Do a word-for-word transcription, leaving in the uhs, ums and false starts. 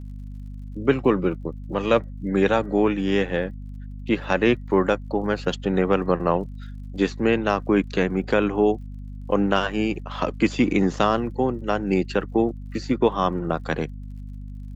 बिल्कुल, बिल्कुल। मतलब मेरा गोल ये है कि हर एक प्रोडक्ट को मैं सस्टेनेबल बनाऊं, जिसमें ना कोई केमिकल हो और ना ही ह- किसी इंसान को ना नेचर को किसी को हार्म ना करे।